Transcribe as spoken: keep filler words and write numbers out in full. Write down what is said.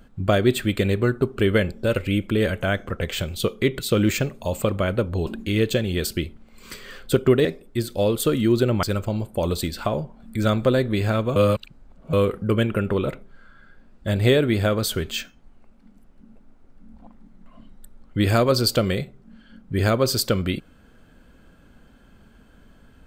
by which we can able to prevent the replay attack protection. So it solution offered by the both A H and E S P. So today is also used in a, in a form of policies. How? Example, like we have a, a domain controller, and here we have a switch. We have a system A, we have a system B,